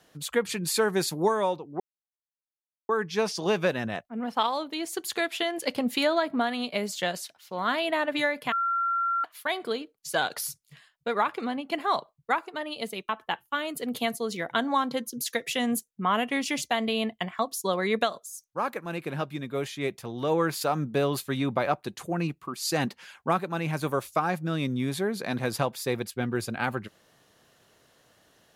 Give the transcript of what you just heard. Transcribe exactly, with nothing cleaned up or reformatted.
subscription service world, we're, we're just living in it. And with all of these subscriptions, it can feel like money is just flying out of your account. Frankly, sucks. But Rocket Money can help. Rocket Money is a app that finds and cancels your unwanted subscriptions, monitors your spending, and helps lower your bills. Rocket Money can help you negotiate to lower some bills for you by up to twenty percent. Rocket Money has over five million users and has helped save its members an average of